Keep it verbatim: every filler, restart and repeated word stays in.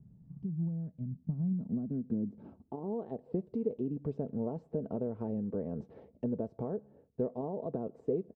activewear, and fine leather goods, all at fifty to eighty percent less than other high-end brands. And the best part? They're all about safe,